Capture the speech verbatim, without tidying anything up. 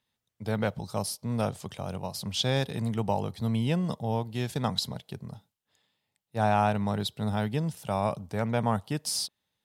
D N B-podcasten der vi forklarer hva som skjer i den globale økonomien og finansmarkedene. Jeg er Marius Brunhaugen fra D N B Markets,